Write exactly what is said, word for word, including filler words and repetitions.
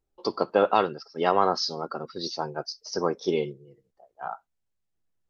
とかってあるんですか？その山梨の中の富士山がすごい綺麗に見えるみたいな。